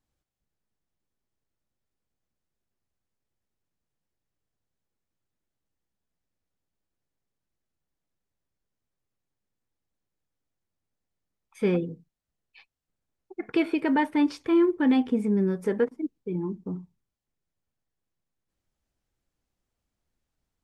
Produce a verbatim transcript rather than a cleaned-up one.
Sei. É porque fica bastante tempo, né? Quinze minutos é bastante tempo.